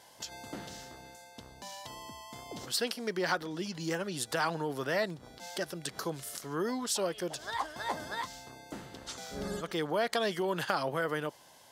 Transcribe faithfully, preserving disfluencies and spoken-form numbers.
I was thinking maybe I had to lead the enemies down over there and get them to come through so I could... Okay, where can I go now? Where have I not